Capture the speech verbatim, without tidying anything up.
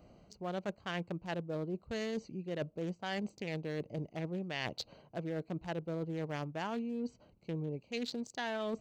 one-of-a-kind compatibility quiz. You get a baseline standard in every match of your compatibility around values, communication styles,